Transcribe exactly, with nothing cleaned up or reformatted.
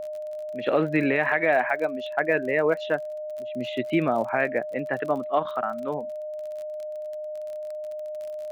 مش قصدي اللي هي حاجة حاجة مش حاجة اللي هي وحشة، مش مش شتيمة أو حاجة، أنت هتبقى متأخر عنهم.